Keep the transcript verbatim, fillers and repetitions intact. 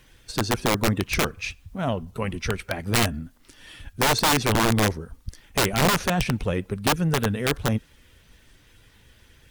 It's as if they were going to church. Well, going to church back then. Those days are long over. Hey, I'm no fashion plate, but given that an airplane